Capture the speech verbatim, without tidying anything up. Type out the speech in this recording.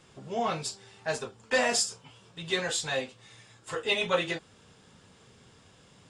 ones as the best beginner snake for anybody getting